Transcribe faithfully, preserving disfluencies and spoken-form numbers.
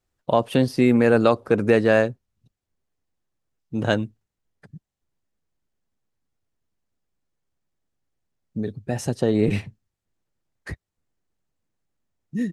Option C मेरा lock कर दिया जाए। धन। मेरे को पैसा चाहिए।